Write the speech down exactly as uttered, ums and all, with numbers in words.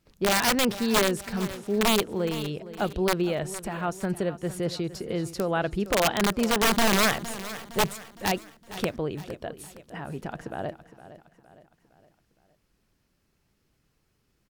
Yeah, I think he is completely oblivious to how sensitive this issue to, is to a lot of people, and that these are real-time lives. It's, I can't believe that that's how he talks about it.